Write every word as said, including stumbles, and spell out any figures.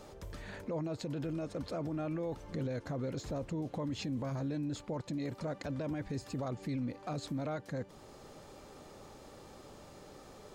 لونا سددنا صبصابونا لو كلا كبر استاتو كوميشن ባህልን ስፖርትን ኤርትራ ቀዳማይ ፌስቲቫል ፊልም አስመራ